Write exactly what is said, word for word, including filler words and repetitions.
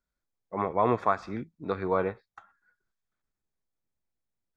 Vamos, vamos fácil, dos iguales.